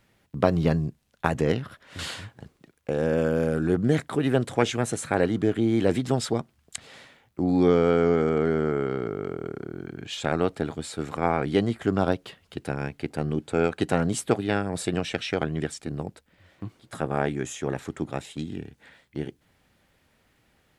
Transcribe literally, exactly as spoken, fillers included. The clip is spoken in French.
Banyan Ader. Mmh. Euh, le mercredi vingt-trois juin, ça sera à la librairie La Vie devant soi, où euh, Charlotte, elle recevra Yannick Lemarec, qui est un, qui est un auteur, qui est un historien, enseignant-chercheur à l'Université de Nantes, mmh. qui travaille sur la photographie. Et, et